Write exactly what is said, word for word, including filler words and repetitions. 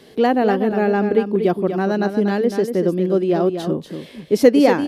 Clara la guerra al hambre y cuya jornada nacional es este domingo día ocho. Ese día